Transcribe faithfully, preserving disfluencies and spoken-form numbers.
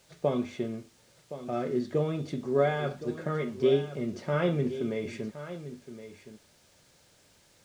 function uh, is going to grab the current date and time information